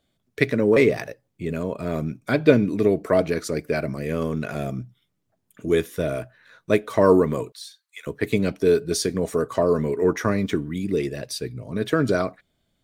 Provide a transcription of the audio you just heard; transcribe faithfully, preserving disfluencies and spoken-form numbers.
picking away at it. You know, um, I've done little projects like that on my own um, with uh, like car remotes, you know, picking up the, the signal for a car remote or trying to relay that signal. And it turns out